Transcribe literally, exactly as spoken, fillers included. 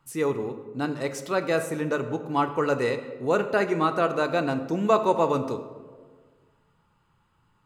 ಅವರು ನನ್ extra gas cylinder book ಮಾಡ್ಕೊಳ್ಳದೆ ಒರ್ಟಾಗಿ ಮಾತಾಡ್ದಾಗ ನಂಗ್ ತುಂಬಾ ಕೋಪ ಬಂತು.